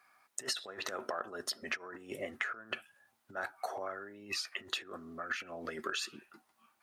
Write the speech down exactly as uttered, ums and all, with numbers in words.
This wiped out Bartlett's majority and turned Macquarie's into a marginal Labour seat.